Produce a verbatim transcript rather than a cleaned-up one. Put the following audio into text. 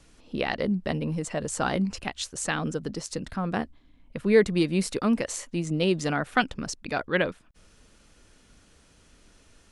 he added, bending his head aside to catch the sounds of the distant combat. "If we are to be of use to Uncas, these knaves in our front must be got rid of."